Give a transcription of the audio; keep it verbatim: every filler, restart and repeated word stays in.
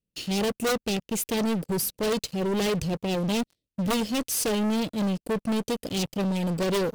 भारतले पाकिस्तानी घुसपैठहरूलाई धपाउन बृहत सैन्य अनि कूटनीतिक आक्रमण गर्यो।